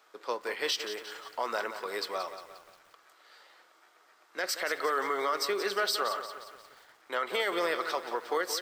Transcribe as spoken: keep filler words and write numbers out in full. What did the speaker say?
to pull up their history on that employee as well. Next category we're moving on to is restaurant. Now in here we only have a couple reports.